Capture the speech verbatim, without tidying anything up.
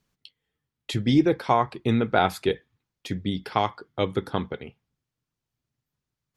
To be the cock in the basket, to be cock of the company.